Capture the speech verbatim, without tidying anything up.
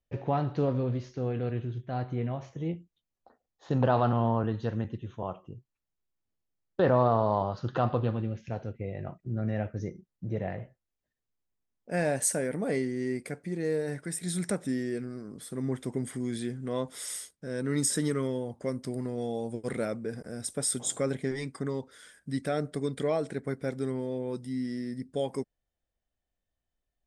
per quanto avevo visto i loro risultati e i nostri, sembravano leggermente più forti. Però sul campo abbiamo dimostrato che no, non era così, direi. Eh, sai, ormai capire questi risultati mm, sono molto confusi, no? Eh, non insegnano quanto uno vorrebbe. Eh, spesso squadre che vincono di tanto contro altre poi perdono di, di poco